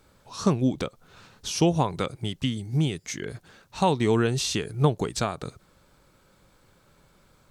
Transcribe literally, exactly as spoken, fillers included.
恨恶的，说谎的，你必灭绝；好流人血，弄诡诈的，